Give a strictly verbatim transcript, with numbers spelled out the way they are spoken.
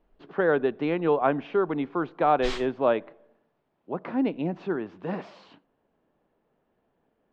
prayer that Daniel, I'm sure when he first got it, is like, what kind of answer is this?